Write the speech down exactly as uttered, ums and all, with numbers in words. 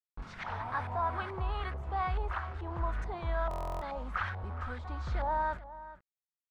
I thought we needed space, you moved to your place, we pushed each other.